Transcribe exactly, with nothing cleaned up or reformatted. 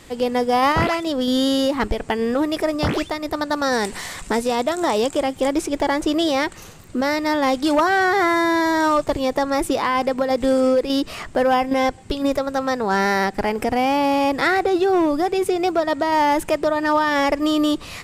Bagian negara nih, wih, hampir penuh nih keranjang kita nih teman-teman. Masih ada nggak ya kira-kira di sekitaran sini ya? Mana lagi? Wow, ternyata masih ada bola duri berwarna pink nih teman-teman. Wah, keren-keren. Ada juga di sini bola basket berwarna warni nih.